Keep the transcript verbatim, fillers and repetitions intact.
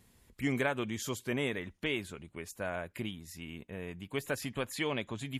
più in grado di sostenere il peso di questa crisi, eh, di questa situazione così difficile